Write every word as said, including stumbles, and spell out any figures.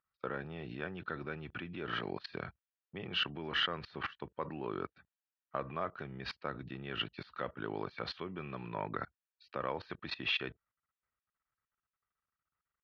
В стороне я никогда не придерживался. Меньше было шансов, что подловят. Однако места, где нежити скапливалось особенно много, старался посещать